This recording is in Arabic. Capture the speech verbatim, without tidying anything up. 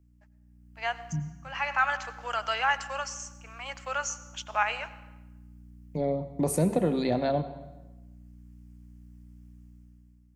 بجد كل حاجة اتعملت في الكورة، ضيعت فرص، كمية فرص مش طبيعية. آه، بس انتر يعني انا